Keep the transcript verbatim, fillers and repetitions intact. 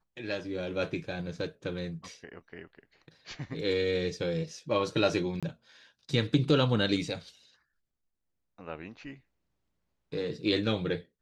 En la Ciudad del Vaticano, exactamente. Ok, ok, ok, ok. Eso es. Vamos con la segunda. ¿Quién pintó la Mona Lisa? Da Vinci. Es- y el nombre.